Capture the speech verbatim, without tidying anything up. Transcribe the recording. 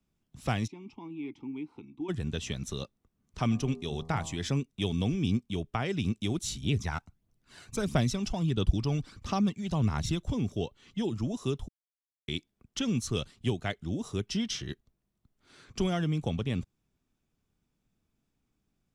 返乡创业成为很多人的选择，他们中有大学生，有农民，有白领，有企业家。在返乡创业的途中，他们遇到哪些困惑，又如何突围？政策又该如何支持？中央人民广播电台